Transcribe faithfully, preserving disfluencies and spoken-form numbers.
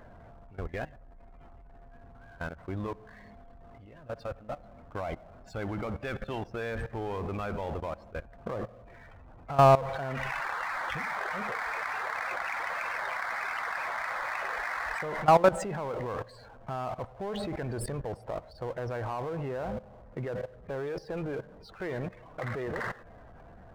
There we go. And if we look, yeah, that's opened up. Great. So we've got DevTools there for the mobile device there. Right. Uh, um, okay. So now let's see how it works. Uh, of course, you can do simple stuff. So as I hover here, I get areas in the screen updated.